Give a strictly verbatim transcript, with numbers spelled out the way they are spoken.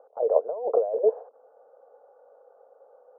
I don't know, Gladys.